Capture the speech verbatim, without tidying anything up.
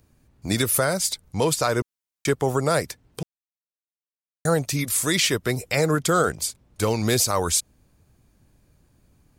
Need it fast? Most items ship overnight. Guaranteed free shipping and returns. Don't miss our